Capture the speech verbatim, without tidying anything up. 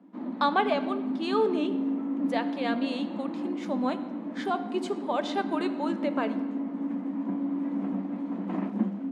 আমার এমন কেউ নেই যাকে আমি এই কঠিন সময় সবকিছু ভরসা করে বলতে পারি।